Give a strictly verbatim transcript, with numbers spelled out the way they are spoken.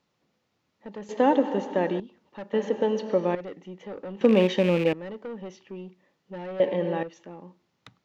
At the start of the study, participants provided detailed information on their medical history, diet, and lifestyle.